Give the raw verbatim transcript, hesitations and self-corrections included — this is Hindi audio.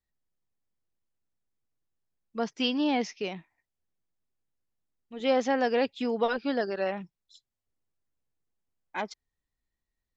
बस तीन ही है इसके। मुझे ऐसा लग रहा है क्यूबा, क्यों लग रहा है? अच्छा।